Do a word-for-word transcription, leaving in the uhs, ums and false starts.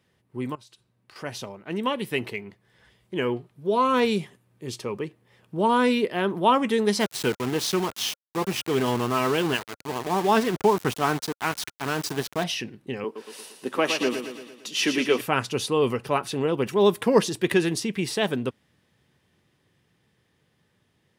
we must press on. And you might be thinking, you know, why is Toby? Why um, why are we doing this episode when there's so much rubbish going on on our rail network? Why, why is it important for us to answer, ask and answer this question? You know, the question of should we go fast or slow over a collapsing rail bridge? Well, of course, it's because in C P seven, the